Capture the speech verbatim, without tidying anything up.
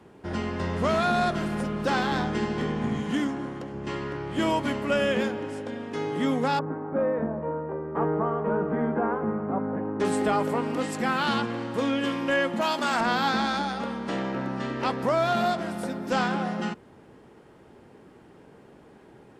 Promise to die for you. You'll be blessed. You have to bear. I promise you that I'll pick the star from the sky, put your name from my eye. I promise to die.